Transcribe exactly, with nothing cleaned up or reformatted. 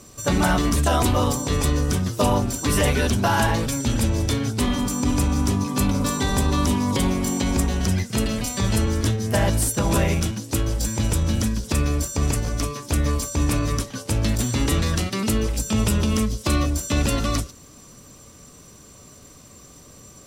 The mountains tumble before we say goodbye. That's the way.